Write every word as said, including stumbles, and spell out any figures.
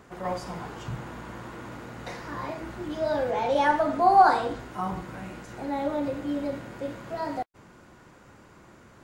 grow so much? You already have a boy. Oh, great. And I want to be the big brother.